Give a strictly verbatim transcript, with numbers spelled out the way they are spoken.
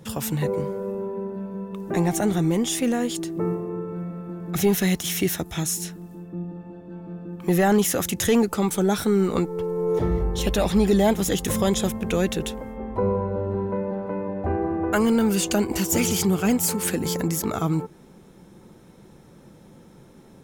getroffen hätten. Ein ganz anderer Mensch vielleicht? Auf jeden Fall hätte ich viel verpasst. Mir wären nicht so auf die Tränen gekommen vor Lachen und ich hätte auch nie gelernt, was echte Freundschaft bedeutet. Angenommen, wir standen tatsächlich nur rein zufällig an diesem Abend